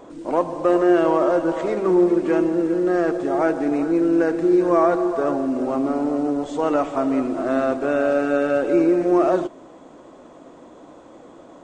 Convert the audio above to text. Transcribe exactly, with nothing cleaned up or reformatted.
ربنا وأدخلهم جنات عدن التي وعدتهم ومن صلح من آبائهم وأزواجهم